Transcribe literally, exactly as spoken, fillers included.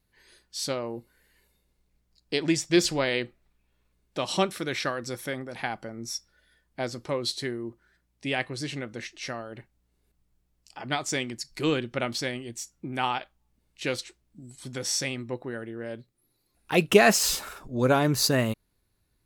So at least this way, the hunt for the shard's a thing that happens, as opposed to the acquisition of the shard. I'm not saying it's good, but I'm saying it's not just the same book we already read. I guess what I'm saying